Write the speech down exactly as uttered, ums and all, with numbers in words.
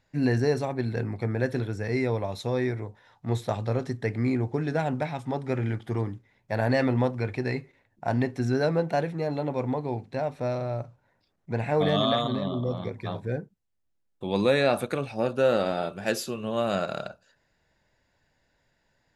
اللي زي صاحب المكملات الغذائية والعصاير ومستحضرات التجميل وكل ده هنبيعها في متجر إلكتروني. يعني هنعمل متجر كده ايه على النت، زي ما انت عارفني يعني، اللي انا برمجة وبتاع، فبنحاول يعني ان احنا نعمل متجر اه كده، فاهم. فاهم. طب والله على فكرة الحوار ده بحسه ان هو